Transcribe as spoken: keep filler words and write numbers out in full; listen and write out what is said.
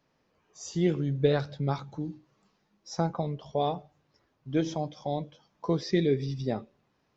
six rue Berthe Marcoux, cinquante-trois, deux cent trente, Cossé-le-Vivien